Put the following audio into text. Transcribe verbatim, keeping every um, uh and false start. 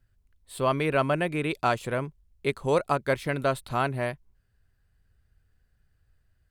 ਸਵਾਮੀ ਰਾਮਨਗਿਰੀ ਆਸ਼ਰਮ ਇੱਕ ਹੋਰ ਆਕਰਸ਼ਣ ਦਾ ਸਥਾਨ ਹੈ।